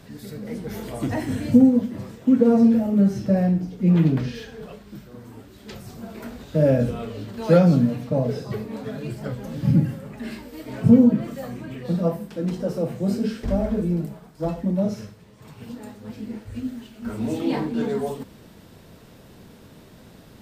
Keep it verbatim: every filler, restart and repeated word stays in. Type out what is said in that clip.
who, who doesn't understand English? Uh, German, of course. Who? Und auf, wenn ich das auf Russisch frage, wie sagt man das?